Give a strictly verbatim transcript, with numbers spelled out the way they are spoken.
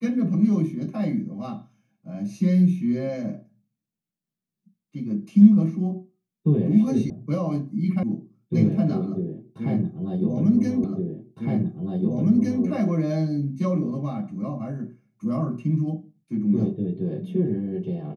跟着朋友学泰语的话，呃，先学这个听和说，对，读和写，不要一开始那个太难了，太难了。我们跟太难了，我们跟泰国人交流的话，主要还是主要是听说最重要。对对对，确实是这样。